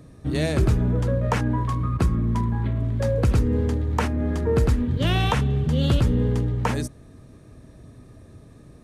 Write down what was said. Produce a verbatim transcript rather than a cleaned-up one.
Yeah. Yeah, yeah. It's